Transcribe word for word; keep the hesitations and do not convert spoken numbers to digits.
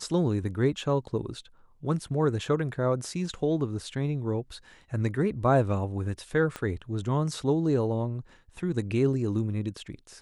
Slowly the great shell closed. Once more the shouting crowd seized hold of the straining ropes, and the great bivalve with its fair freight was drawn slowly along through the gaily illuminated streets.